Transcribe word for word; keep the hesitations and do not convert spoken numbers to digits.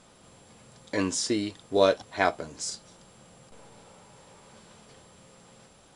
and see what happens.